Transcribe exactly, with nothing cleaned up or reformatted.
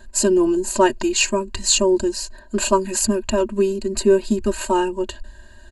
Sir Norman slightly shrugged his shoulders and flung his smoked-out weed into a heap of firewood.